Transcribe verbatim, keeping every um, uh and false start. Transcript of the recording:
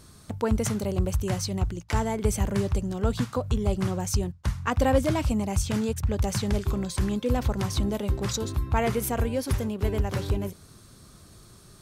puentes entre la investigación aplicada, el desarrollo tecnológico y la innovación, a través de la generación y explotación del conocimiento y la formación de recursos para el desarrollo sostenible de las regiones.